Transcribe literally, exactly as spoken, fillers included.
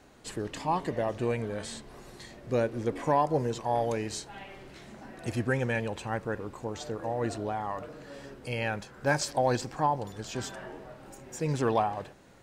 We talk about doing this, but the problem is always, if you bring a manual typewriter, of course, they're always loud. And that's always the problem. It's just, things are loud.